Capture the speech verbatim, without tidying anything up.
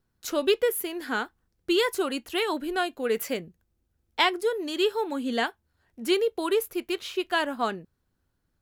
ছবিতে সিনহা পিয়া চরিত্রে অভিনয় করেছেন, একজন নিরীহ মহিলা যিনি পরিস্থিতির শিকার হন।